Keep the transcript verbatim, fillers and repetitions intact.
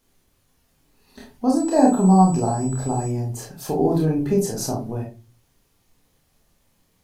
Wasn't there a command line client for ordering pizza somewhere?